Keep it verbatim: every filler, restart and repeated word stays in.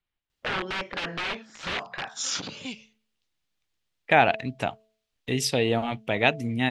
A letra D, foca. Cara, então. Isso aí é uma pegadinha.